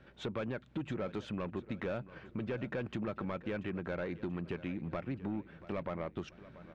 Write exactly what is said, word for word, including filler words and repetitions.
sebanyak tujuh ratus sembilan puluh tiga, menjadikan jumlah kematian di negara itu menjadi empat ribu delapan ratus